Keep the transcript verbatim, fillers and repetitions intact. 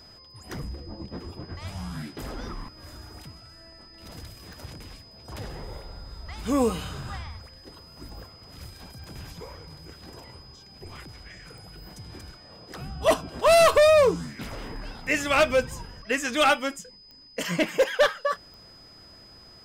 Whew. Oh, oh, this is what happens. This is what happens.